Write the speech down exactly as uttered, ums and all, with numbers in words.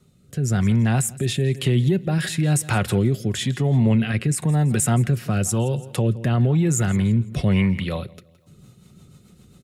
زمین نصب بشه که یه بخشی از پرتوهای خورشید رو منعکس کنن به سمت فضا تا دمای زمین پایین بیاد.